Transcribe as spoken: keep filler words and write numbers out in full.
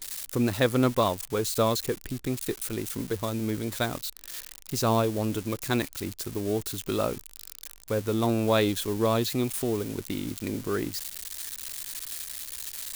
from the heaven above, where stars kept peeping fitfully from behind the moving clouds. His eye wandered mechanically to the waters below, where the long waves were rising and falling with the evening breeze.